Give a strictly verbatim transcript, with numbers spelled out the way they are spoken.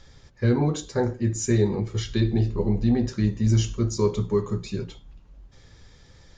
Helmut tankt E zehn und versteht nicht, warum Dimitri diese Spritsorte boykottiert.